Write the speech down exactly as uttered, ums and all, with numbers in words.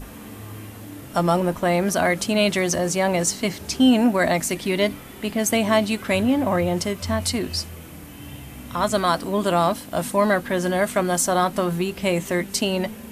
Among the claims are teenagers as young as fifteen were executed because they had Ukrainian-oriented tattoos. Azamat Uldurov, a former prisoner from the Saratov V K thirteen,